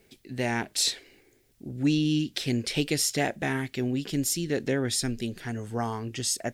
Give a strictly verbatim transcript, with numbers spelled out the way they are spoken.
that we can take a step back and we can see that there was something kind of wrong just at